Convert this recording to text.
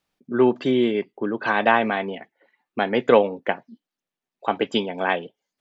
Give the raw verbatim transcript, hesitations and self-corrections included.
รูปที่คุณลูกค้าได้มาเนี่ยมันไม่ตรงกับความเป็นจริงอย่างไร